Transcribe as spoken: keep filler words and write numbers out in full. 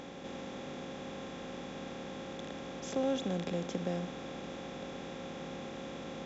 сложно для тебя